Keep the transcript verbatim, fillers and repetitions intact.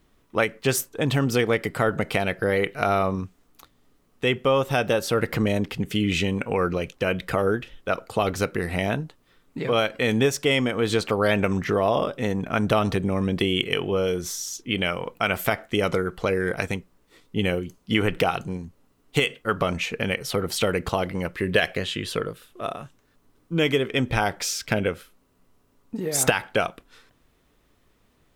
like just in terms of like a card mechanic, right? Um, they both had that sort of command confusion or like dud card that clogs up your hand. Yep. But in this game, it was just a random draw. In Undaunted Normandy, it was, you know, an effect the other player, I think, you know, you had gotten hit or bunch, and it sort of started clogging up your deck as you sort of uh, negative impacts kind of yeah. stacked up.